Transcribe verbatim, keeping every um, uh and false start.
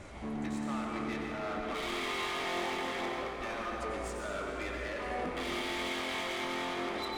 This time we hit uh, down, uh, would be an F.